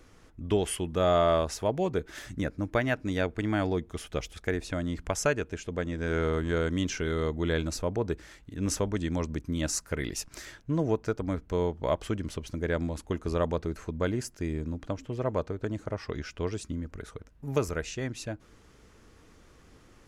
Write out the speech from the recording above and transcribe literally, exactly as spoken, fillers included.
до суда свободы. Нет, ну понятно, я понимаю логику суда, что, скорее всего, они их посадят, и чтобы они меньше гуляли на свободе, на свободе и, может быть, не скрылись. Ну вот это мы обсудим, собственно говоря, сколько зарабатывают футболисты, ну потому что зарабатывают они хорошо, и что же с ними происходит. Возвращаемся.